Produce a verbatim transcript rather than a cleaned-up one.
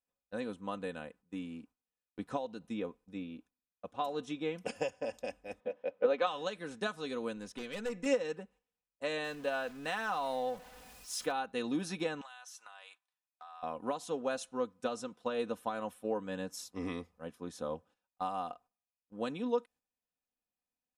I think it was Monday night. The we called it the the apology game. They're like, oh, the Lakers are definitely going to win this game, and they did. And uh, now, Scott, they lose again last night. Uh, Russell Westbrook doesn't play the final four minutes, mm-hmm. rightfully so. Uh, when you look